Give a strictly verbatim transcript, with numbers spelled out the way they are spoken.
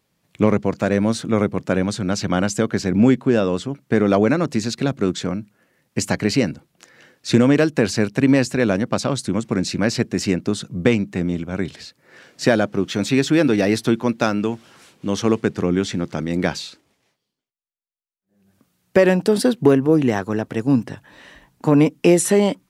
Lo reportaremos, lo reportaremos en unas semanas. Tengo que ser muy cuidadoso, pero la buena noticia es que la producción está creciendo. Si uno mira el tercer trimestre del año pasado, estuvimos por encima de setecientos veinte mil barriles. O sea, la producción sigue subiendo y ahí estoy contando no solo petróleo, sino también gas. Pero entonces vuelvo y le hago la pregunta. Con ese